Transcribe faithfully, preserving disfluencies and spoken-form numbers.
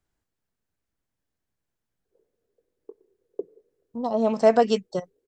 لا هي متعبة جدا.